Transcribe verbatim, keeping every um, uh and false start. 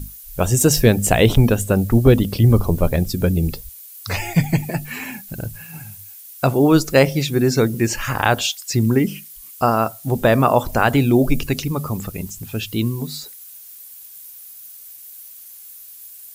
Was ist das für ein Zeichen, dass dann Dubai die Klimakonferenz übernimmt? Auf Oberösterreichisch würde ich sagen, das hatscht ziemlich, äh, wobei man auch da die Logik der Klimakonferenzen verstehen muss.